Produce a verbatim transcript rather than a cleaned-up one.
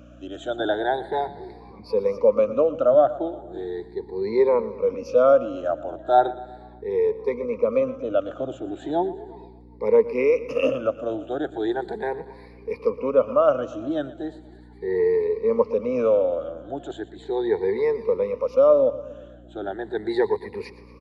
Dirección de la granja se le encomendó un trabajo eh, que pudieran realizar y aportar eh, técnicamente la mejor solución para que los productores pudieran tener estructuras más resilientes. Eh, hemos tenido muchos episodios de viento el año pasado, solamente en Villa Constitución.